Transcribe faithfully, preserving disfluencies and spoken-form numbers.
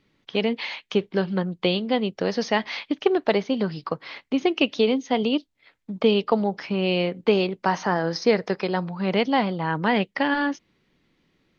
quieren que los mantengan y todo eso. O sea, es que me parece ilógico. Dicen que quieren salir de como que del pasado, ¿cierto? Que la mujer es la de la ama de casa